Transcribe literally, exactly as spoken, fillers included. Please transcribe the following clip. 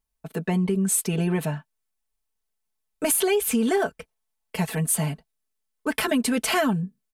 of the bending, steely river. "Miss Lacey, look," Catherine said. "We're coming to a town,